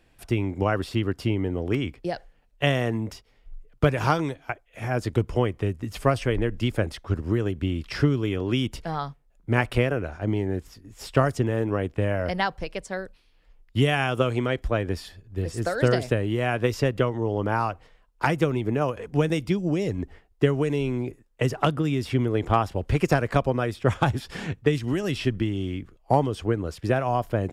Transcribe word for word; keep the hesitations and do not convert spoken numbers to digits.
wide receiver team in the league. Yep. And but Hung has a good point that it's frustrating. Their defense could really be truly elite. Uh-huh. Matt Canada. I mean, it's, it starts and ends right there. And now Pickett's hurt. Yeah, although he might play this. This it's Thursday. Thursday. Yeah, they said don't rule him out. I don't even know. When they do win, they're winning as ugly as humanly possible. Pickett's had a couple nice drives. They really should be almost winless because that offense